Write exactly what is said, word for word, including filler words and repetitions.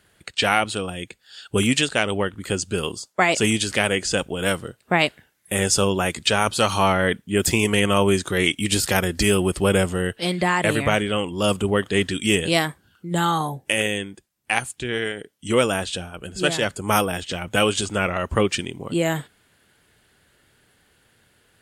jobs are like, well, you just got to work because bills. Right. So you just got to accept whatever. Right. And so, like, jobs are hard. Your team ain't always great. You just got to deal with whatever. And die Everybody here. Don't love the work they do. Yeah. Yeah. No. And after your last job, and especially yeah. after my last job, that was just not our approach anymore. Yeah.